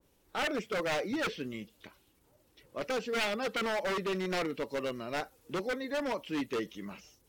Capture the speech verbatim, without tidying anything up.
ある人がイエスに言った。私はあなたのおいでになるところなら、どこにでもついていきます。